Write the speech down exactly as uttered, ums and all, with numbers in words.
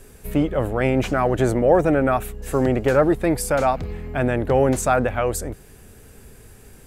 feet of range now, which is more than enough for me to get everything set up and then go inside the house and